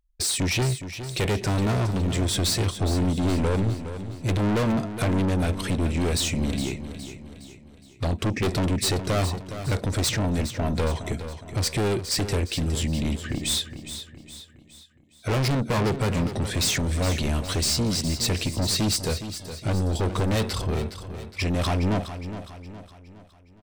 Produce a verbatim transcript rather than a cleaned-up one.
Sujet, qu'elle est un art dont Dieu se sert pour humilier l'homme et dont l'homme a lui-même appris de Dieu à s'humilier. Dans toute l'étendue de cet art, la confession en est le point d'orgue, parce que c'est elle qui nous humilie le plus. Alors je ne parle pas d'une confession vague et imprécise, ni de celle qui consiste à nous reconnaître euh, généralement.